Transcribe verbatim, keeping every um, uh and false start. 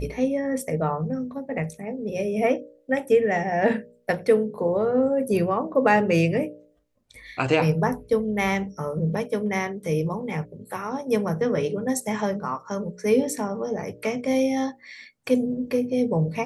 chị thấy ờ, Sài Gòn nó không có cái đặc sản gì hay hết, nó chỉ là tập trung của nhiều món của ba miền ấy. À thế à? Miền Bắc Trung Nam, ở miền Bắc Trung Nam thì món nào cũng có, nhưng mà cái vị của nó sẽ hơi ngọt hơn một xíu so với lại các cái ờ, cái cái cái vùng khác